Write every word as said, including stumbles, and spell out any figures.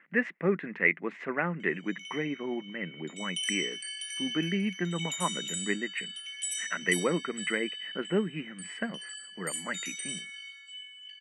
This potentate was surrounded with grave old men with white beards, who believed in the Mohammedan religion, and they welcomed Drake as though he himself were a mighty king.